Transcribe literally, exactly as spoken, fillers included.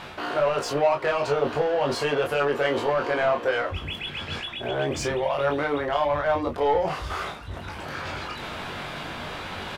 Now let's walk out to the pool and see if everything's working out there. And you can see water moving all around the pool.